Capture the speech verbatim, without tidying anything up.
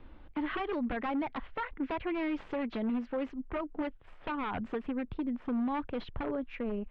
At Heidelberg, I met a fat veterinary surgeon whose voice broke with sobs as he repeated some mawkish poetry.